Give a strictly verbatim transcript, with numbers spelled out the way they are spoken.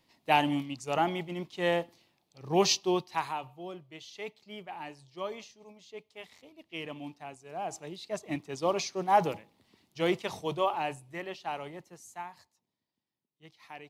در میون میگذارم میبینیم که رشد و تحول به شکلی و از جایی شروع میشه که خیلی غیر منتظره است و هیچ کس انتظارش رو نداره. جایی که خدا از دل شرایط سخت یک حرکت